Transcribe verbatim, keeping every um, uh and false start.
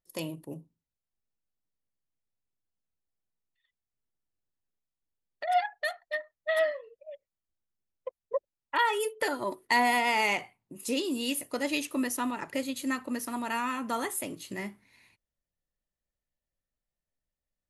tempo. Ah, então, é, de início, quando a gente começou a namorar, porque a gente na- começou a namorar adolescente, né?